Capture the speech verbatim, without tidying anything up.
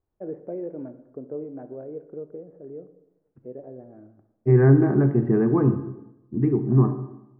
La de Spider-Man, con Tobey Maguire creo que salió. Era la... Era la, la que hacía de Gwen. Digo, no.